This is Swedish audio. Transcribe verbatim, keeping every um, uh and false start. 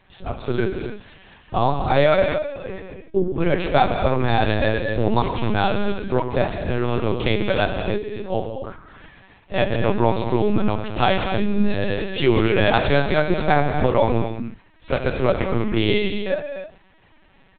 Absolut. Ja, jag är oerhört spänd på de här två matcherna, Brock Lesnar och då Cable och även Braun Strowman och Tyson Fury. Alltså jag är spänd på dem för att jag tror att det kommer bli